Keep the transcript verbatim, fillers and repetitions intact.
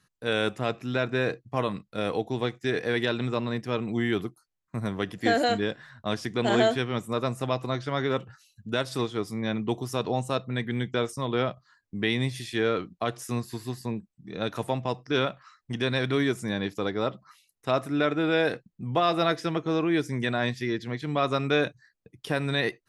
e, tatillerde pardon e, okul vakti eve geldiğimiz andan itibaren uyuyorduk. Vakit geçsin diye. Açlıktan dolayı bir şey yapamazsın. Zaten sabahtan akşama kadar ders çalışıyorsun. Yani dokuz saat on saat mi ne günlük dersin oluyor. Beynin şişiyor. Açsın, susuzsun. e, Kafan patlıyor. Giden evde uyuyorsun yani iftara kadar. Tatillerde de bazen akşama kadar uyuyorsun gene aynı şeyi geçirmek için. Bazen de kendine